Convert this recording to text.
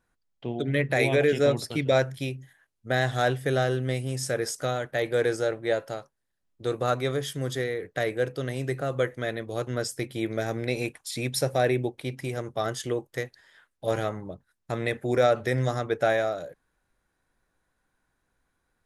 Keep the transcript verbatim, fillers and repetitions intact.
तो तुमने वो आप टाइगर चेकआउट रिजर्व्स कर की सकते बात की। मैं हाल फिलहाल में ही सरिस्का टाइगर रिजर्व गया था। दुर्भाग्यवश मुझे टाइगर तो नहीं दिखा, बट मैंने बहुत मस्ती की। मैं हमने एक जीप सफारी बुक की थी, हम पांच लोग थे। और हम हमने पूरा दिन वहां बिताया।